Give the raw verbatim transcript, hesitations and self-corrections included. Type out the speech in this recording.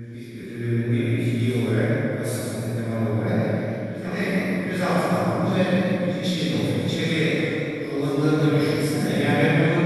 Bugün ikinci yıl öğrendim. Lisansımda temalı olarak. Bir tane gözaltına alındı ve bir içeri yolcu. İçeri alındığını düşünsene. Yani ben bunu